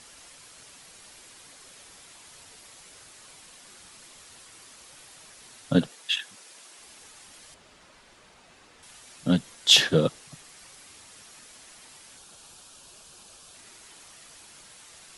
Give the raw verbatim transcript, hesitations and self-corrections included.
अच्छा अच्छा।